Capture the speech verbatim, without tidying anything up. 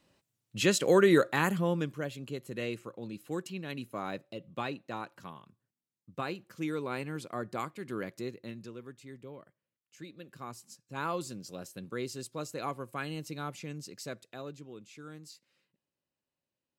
Just order your at-home impression kit today for only fourteen ninety-five at Byte dot com. Byte clear liners are doctor-directed and delivered to your door. Treatment costs thousands less than braces, plus they offer financing options, accept eligible insurance.